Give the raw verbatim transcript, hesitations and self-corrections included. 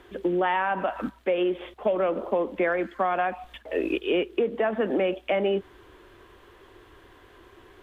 lab-based, quote-unquote, dairy products. It, it doesn't make any